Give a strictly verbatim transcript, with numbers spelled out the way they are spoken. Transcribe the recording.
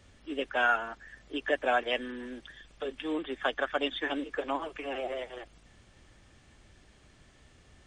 i de que, i que treballem tots junts, i faig referència una mica, no?, que